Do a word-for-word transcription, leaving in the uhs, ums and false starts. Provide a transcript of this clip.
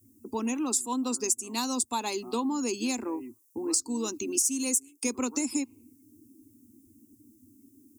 poner los fondos destinados para el domo de hierro, un escudo antimisiles que protege